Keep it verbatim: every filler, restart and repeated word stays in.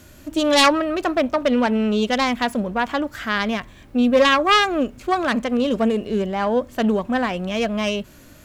จริงแล้วมันไม่จำเป็นต้องเป็นวันนี้ก็ได้นะคะสมมติว่าถ้าลูกค้าเนี่ยมีเวลาว่างช่วงหลังจากนี้หรือวันอื่นๆแล้วสะดวกเมื่อไหร่เงี้ยยังไง